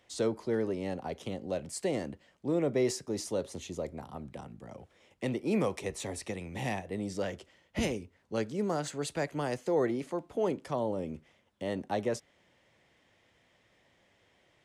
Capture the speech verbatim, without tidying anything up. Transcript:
so clearly in, I can't let it stand. Luna basically slips and she's like, nah, I'm done, bro. And the emo kid starts getting mad and he's like, hey, like, you must respect my authority for point calling. And I guess